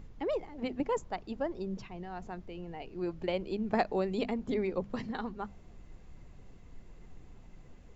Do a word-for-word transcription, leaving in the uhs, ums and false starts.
I mean because like even in China or something like we'll blend in but only until we open our mouth